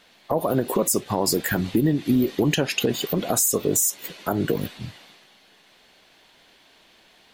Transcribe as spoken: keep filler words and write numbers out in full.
Auch eine kurze Pause kann Binnen-I, Unterstrich und Asterisk andeuten.